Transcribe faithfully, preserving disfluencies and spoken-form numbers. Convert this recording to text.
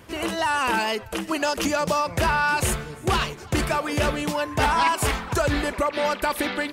Delight, we not care about cars. Why? Because we are we one boss. Tell the promoter fi bring